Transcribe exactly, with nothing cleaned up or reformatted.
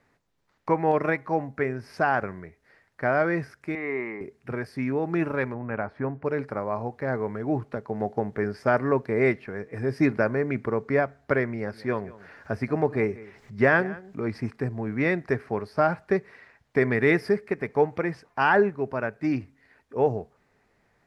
como recompensarme. Cada vez que recibo mi remuneración por el trabajo que hago, me gusta como compensar lo que he hecho. Es es decir, dame mi propia premiación. Así como que, Jan, lo hiciste muy bien, te esforzaste, te mereces que te compres algo para ti. Ojo.